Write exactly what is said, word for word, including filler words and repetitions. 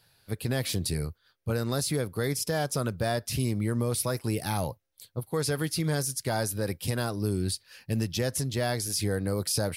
a connection to. But unless you have great stats on a bad team, you're most likely out. Of course, every team has its guys that it cannot lose, and the Jets and Jags this year are no exception.